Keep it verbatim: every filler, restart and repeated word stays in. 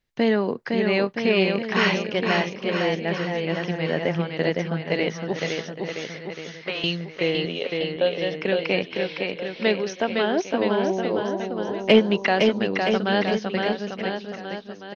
Pero creo que, ay, es que las, que las, las hormigas quimeras de Hunter x Hunter es, uf, uf, veinte, diez. Entonces creo que, creo que me gusta más, me gusta más, me gusta más. En mi caso, me gusta más las hormigas.